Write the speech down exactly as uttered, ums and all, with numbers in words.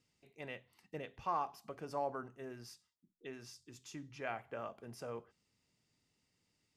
and it and it pops because Auburn is is is too jacked up, and so